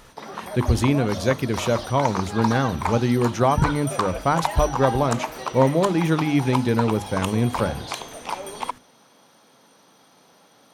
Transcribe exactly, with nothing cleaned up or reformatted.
The cuisine of Executive Chef Colin is renowned, whether you are dropping in for a fast pub grub lunch or a more leisurely evening dinner with family and friends.